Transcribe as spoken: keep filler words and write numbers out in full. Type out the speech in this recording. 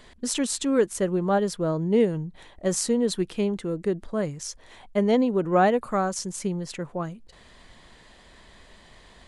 Mister Stewart said we might as well noon as soon as we came to a good place, and then he would ride across and see Mister White.